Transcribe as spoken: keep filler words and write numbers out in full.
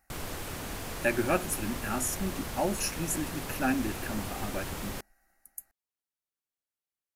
Er gehörte zu den ersten, die ausschließlich mit Kleinbildkamera arbeiteten.